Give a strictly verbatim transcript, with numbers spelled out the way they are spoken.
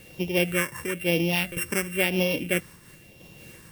Gregor Chłodzenia. Sprawdziany